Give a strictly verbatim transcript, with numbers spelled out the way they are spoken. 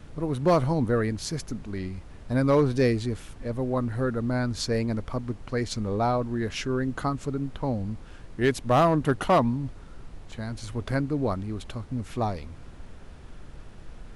but it was brought home very insistently, and in those days if ever one heard a man saying in a public place in a loud, reassuring, confident tone, "It's bound to come," chances were ten to one he was talking of flying.